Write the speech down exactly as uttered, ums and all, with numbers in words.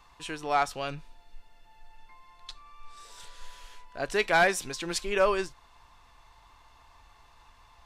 Here's the last one. That's it, guys. Mister Mosquito is